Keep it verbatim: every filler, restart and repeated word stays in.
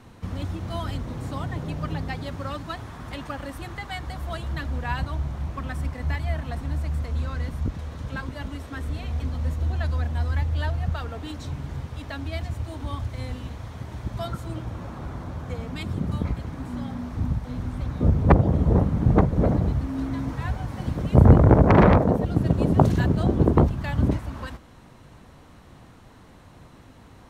México en Tucson, aquí por la calle Broadway, el cual recientemente fue inaugurado por la secretaria de Relaciones Exteriores, Claudia Ruiz Massieu, en donde estuvo la gobernadora Claudia Pavlovich y también estuvo el cónsul de México en Tucson, el señor. Recientemente fue inaugurado este edificio, ofrece los servicios a todos los mexicanos que se encuentran.